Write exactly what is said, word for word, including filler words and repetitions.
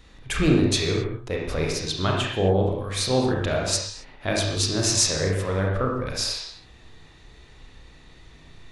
Between the two, they placed as much gold or silver dust as was necessary for their purpose.